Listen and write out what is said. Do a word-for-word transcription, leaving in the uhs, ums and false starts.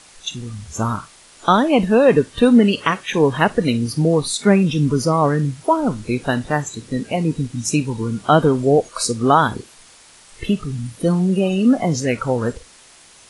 Chironzai. I had heard of too many actual happenings more strange and bizarre and wildly fantastic than anything conceivable in other walks of life. People in the film game, as they call it.